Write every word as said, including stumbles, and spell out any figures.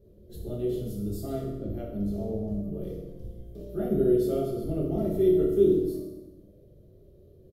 Explanations of the sign that happens all along the way. Cranberry sauce is one of my favorite foods.